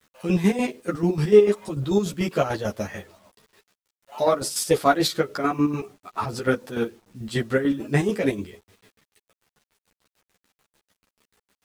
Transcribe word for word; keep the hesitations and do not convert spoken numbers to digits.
उन्हें रूहे कुद्दूस भी कहा जाता है और सिफारिश का काम हजरत जिब्राइल नहीं करेंगे।